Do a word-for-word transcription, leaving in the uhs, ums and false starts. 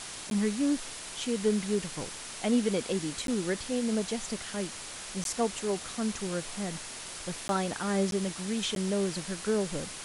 In her youth, she had been beautiful, and even at eighty-two retained the majestic height, the sculptural contour of head, the fine eyes and the Grecian nose of her girlhood.